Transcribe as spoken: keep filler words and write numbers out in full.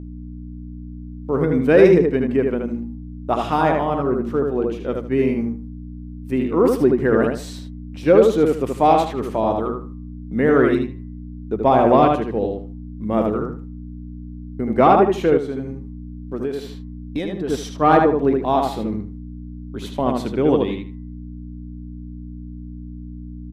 for whom they had been given the high honor and privilege of being the earthly parents, Joseph the foster father, Mary the biological mother, whom God had chosen for this indescribably awesome responsibility.